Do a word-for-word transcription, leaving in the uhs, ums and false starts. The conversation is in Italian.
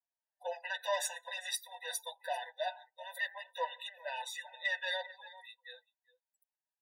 Completò i suoi primi studi a Stoccarda, dove frequentò il Gymnasium Eberhard Ludwig.